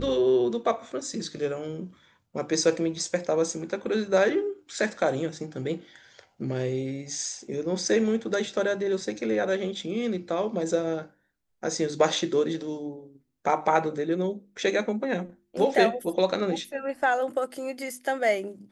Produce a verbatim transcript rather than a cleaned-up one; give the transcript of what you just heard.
do, do Papa Francisco. Ele era um, uma pessoa que me despertava assim, muita curiosidade e um certo carinho assim, também. Mas eu não sei muito da história dele. Eu sei que ele era argentino e tal, mas a, assim, os bastidores do papado dele eu não cheguei a acompanhar. Vou ver, Então, vou colocar na o lista. filme fala um pouquinho disso também.